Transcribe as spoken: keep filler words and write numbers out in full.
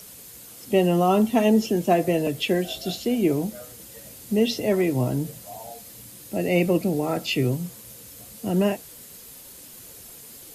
It's been a long time since I've been at church to see you. Miss everyone, but able to watch you. I'm not